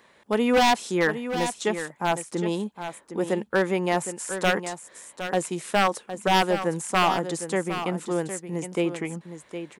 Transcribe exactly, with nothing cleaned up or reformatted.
What are you at here, Mischief? asked Demi, with an Irving-esque start, as he felt, rather than saw, a disturbing influence in his daydream.